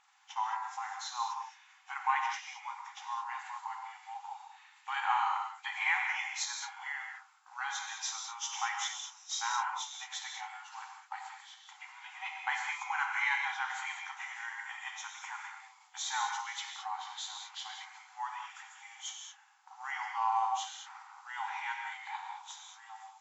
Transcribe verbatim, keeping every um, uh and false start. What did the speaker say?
trying to find a song, but it might just be one guitar riff or it might be a vocal. But uh, the ambience and the weird resonance of those types of sounds mixed together is what I think is unique. I think when a band does everything in the computer, it ends up becoming, the sounds way too processing. So I think the more that you can use real knobs and real handmade pedals and real